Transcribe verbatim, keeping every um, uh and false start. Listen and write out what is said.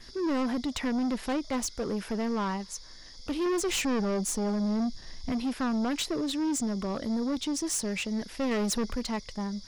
Mill had determined to fight desperately for their lives, but he was a shrewd old sailor-moon, and he found much that was reasonable in the witch's assertion that fairies would protect them,